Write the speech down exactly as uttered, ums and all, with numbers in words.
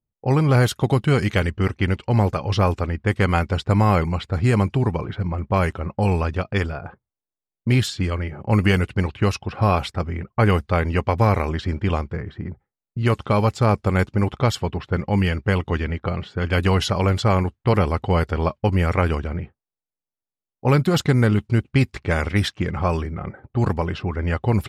Olen lähes koko työikäni pyrkinyt omalta osaltani tekemään tästä maailmasta hieman turvallisemman paikan olla ja elää. Missioni on vienyt minut joskus haastaviin, ajoittain jopa vaarallisiin tilanteisiin, jotka ovat saattaneet minut kasvotusten omien pelkojeni kanssa ja joissa olen saanut todella koetella omia rajojani. Olen työskennellyt nyt pitkään riskien hallinnan, turvallisuuden ja konfliktien